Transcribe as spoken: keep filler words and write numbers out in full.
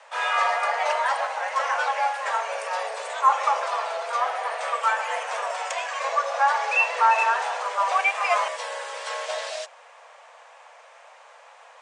Kunin ko yan.